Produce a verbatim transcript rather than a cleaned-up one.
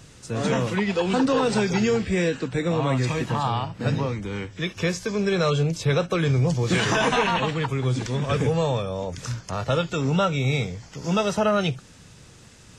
아, 분위기 너무 한동안 저희 미니홈피의 또 배경음악이었기도 하죠. 멤버형들. 네. 게스트분들이 나오셨는데 제가 떨리는 건 뭐죠? 얼굴이 붉어지고. 아, 고마워요. 아, 다들 또 음악이, 또 음악을 사랑하니